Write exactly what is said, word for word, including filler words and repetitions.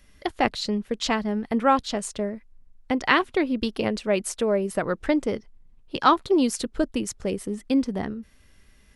affection for Chatham and Rochester, and after he began to write stories that were printed, he often used to put these places into them.